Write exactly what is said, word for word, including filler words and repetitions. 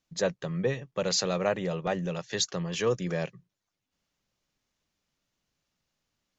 Utilitzat també per a celebrar-hi el ball de la festa major d'hivern.